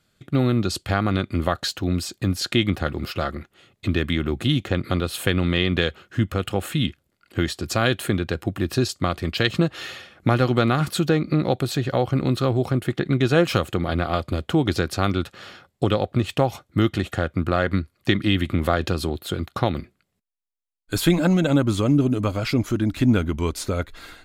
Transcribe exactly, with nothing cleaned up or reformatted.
Entwicklungen des permanenten Wachstums ins Gegenteil umschlagen. In der Biologie kennt man das Phänomen der Hypertrophie. Höchste Zeit, findet der Publizist Martin Czechne, mal darüber nachzudenken, ob es sich auch in unserer hochentwickelten Gesellschaft um eine Art Naturgesetz handelt oder ob nicht doch Möglichkeiten bleiben, dem ewigen Weiter so zu entkommen. Es fing an mit einer besonderen Überraschung für den Kindergeburtstag.